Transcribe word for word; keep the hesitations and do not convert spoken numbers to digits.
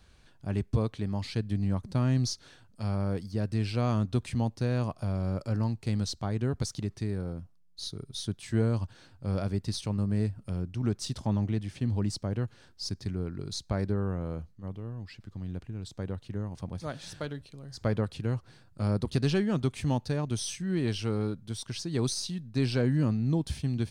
à l'époque les manchettes du New York Times. Il euh, y a déjà un documentaire, euh, Along Came a Spider, parce qu'il était... Euh, Ce, ce tueur euh, avait été surnommé, euh, d'où le titre en anglais du film, Holy Spider. C'était le, le Spider euh, Murderer, ou je ne sais plus comment il l'appelait, le Spider Killer. Enfin bref. Ouais, Spider Killer. Spider Killer. Euh, donc il y a déjà eu un documentaire dessus, et je, de ce que je sais, il y a aussi déjà eu un autre film de